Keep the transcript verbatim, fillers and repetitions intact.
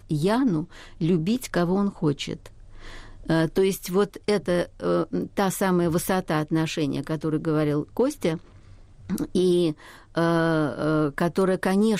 Яну любить, кого он хочет. То есть вот это та самая высота отношения, о которой говорил Костя, и которая, конечно,